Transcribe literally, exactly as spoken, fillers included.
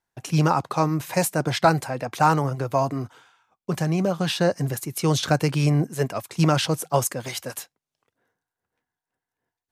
Klimaabkommen fester Bestandteil der Planungen geworden. Unternehmerische Investitionsstrategien sind auf Klimaschutz ausgerichtet.